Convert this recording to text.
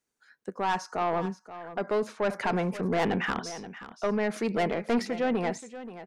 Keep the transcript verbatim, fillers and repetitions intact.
The Glass Golem, are both forthcoming from Random House. Omer Friedlander, thanks for joining us.